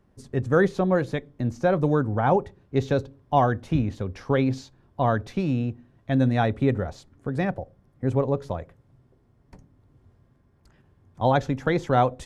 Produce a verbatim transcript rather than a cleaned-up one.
It's, it's very similar. Instead of the word route, it's just R T. So trace R T and then the I P address. For example, here's what it looks like. I'll actually trace route